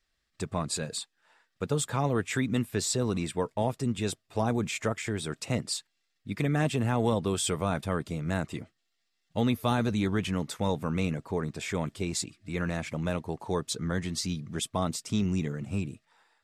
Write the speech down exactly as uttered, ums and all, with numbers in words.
DuPont says. But those cholera treatment facilities were often just plywood structures or tents. You can imagine how well those survived Hurricane Matthew. Only five of the original twelve remain, according to Sean Casey, the International Medical Corps Emergency Response Team leader in Haiti.